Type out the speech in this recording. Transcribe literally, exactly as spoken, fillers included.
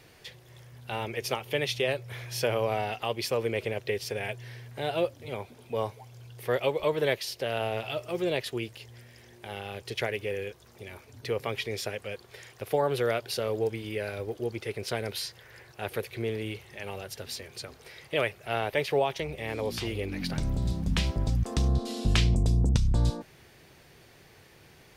Um, it's not finished yet, so uh, I'll be slowly making updates to that. Uh, oh, you know, well, for over, over the next uh, over the next week uh, to try to get it, you know, to a functioning site. But the forums are up, so we'll be uh, we'll be taking signups uh, for the community and all that stuff soon. So anyway, uh, thanks for watching, and we'll see you again next time.